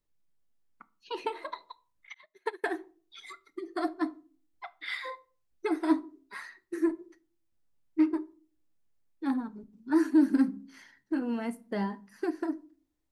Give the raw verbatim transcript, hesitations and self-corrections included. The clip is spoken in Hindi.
मस्त.